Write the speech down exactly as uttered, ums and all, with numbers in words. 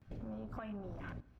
ไม่ค่อยมีค่ะ